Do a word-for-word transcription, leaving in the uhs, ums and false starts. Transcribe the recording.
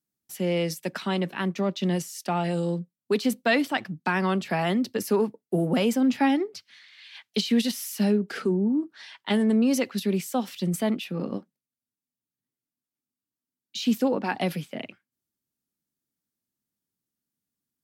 is the kind of androgynous style, which is both like bang on trend, but sort of always on trend. She was just so cool. And then the music was really soft and sensual. She thought about everything.